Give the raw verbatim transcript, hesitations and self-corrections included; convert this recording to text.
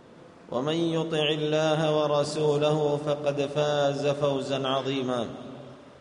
ومن يطع الله ورسوله فقد فاز فوزا عظيما.